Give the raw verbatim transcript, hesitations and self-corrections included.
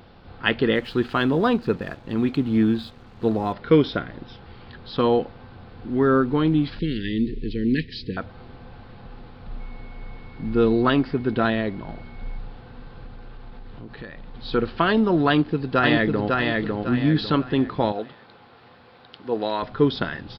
I could actually find the length of that, and we could use the law of cosines. So we're going to find, as our next step, the length of the diagonal. Okay, so to find the length of the diagonal, of the diagonal we use something called the law of cosines.